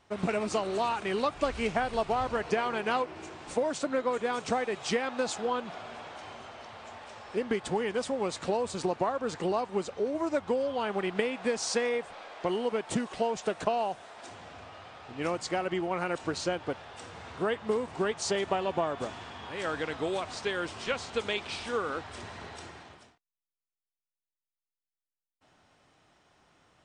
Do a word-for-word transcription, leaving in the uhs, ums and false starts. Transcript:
But it was a lot, and he looked like he had LaBarbera down and out. Forced him to go down, tried to jam this one in between. This one was close as LaBarbera's glove was over the goal line when he made this save, but a little bit too close to call. And you know, it's got to be one hundred percent, but great move, great save by LaBarbera. They are going to go upstairs just to make sure.